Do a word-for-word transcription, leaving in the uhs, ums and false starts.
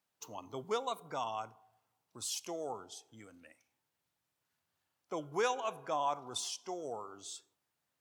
one. The will of God restores you and me. The will of God restores